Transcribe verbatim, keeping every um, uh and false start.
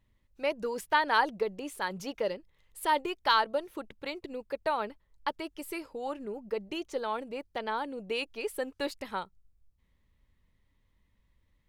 ਮੈਂ ਦੋਸਤਾਂ ਨਾਲ ਗੱਡੀ ਸਾਂਝੀ ਕਰਨ, ਸਾਡੇ ਕਾਰਬਨ ਫੁੱਟਪ੍ਰਿੰਟ ਨੂੰ ਘਟਾਉਣ ਅਤੇ ਕਿਸੇ ਹੋਰ ਨੂੰ ਗੱਡੀ ਚੱਲਾਉਣ ਦੇ ਤਣਾਅ ਨੂੰ ਦੇ ਕੇ ਸੰਤੁਸ਼ਟ ਹਾਂ।